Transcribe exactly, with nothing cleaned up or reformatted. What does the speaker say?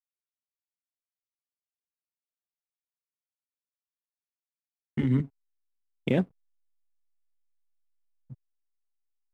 Mhm. Yeah.